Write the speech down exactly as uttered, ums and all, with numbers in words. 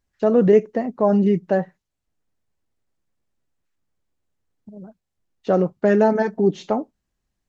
चलो देखते हैं कौन जीतता है। चलो पहला मैं पूछता हूँ।